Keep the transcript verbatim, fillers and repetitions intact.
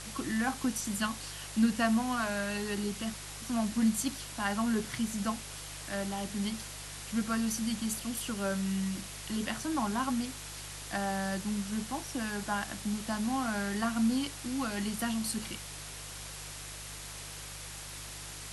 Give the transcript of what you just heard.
leur quotidien, notamment euh, les personnes en politique, par exemple le président euh, de la République. Je me pose aussi des questions sur euh, les personnes dans l'armée. Euh, donc je pense euh, par, notamment euh, l'armée ou euh, les agents secrets.